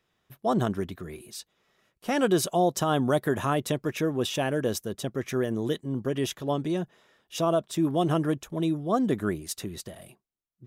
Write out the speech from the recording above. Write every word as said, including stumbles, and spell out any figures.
one hundred degrees. Canada's all-time record high temperature was shattered as the temperature in Lytton, British Columbia, shot up to one hundred twenty-one degrees Tuesday.